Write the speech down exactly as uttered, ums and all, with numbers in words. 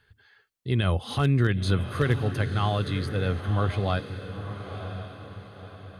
you know, hundreds of critical technologies that have commercialized.